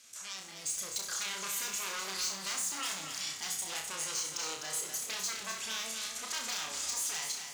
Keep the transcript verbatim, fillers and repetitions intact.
Prime Minister declared the federal election this morning as the opposition gave us its budget reply with a vow to slash